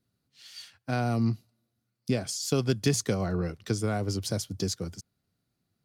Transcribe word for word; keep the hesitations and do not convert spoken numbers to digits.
Um, yes. So the disco I wrote, because I was obsessed with disco at this.